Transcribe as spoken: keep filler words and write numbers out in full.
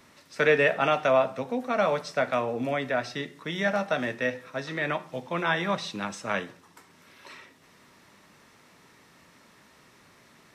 それであなたはどこから落ちたかを思い出し、悔い改めて初めの行いをしなさい。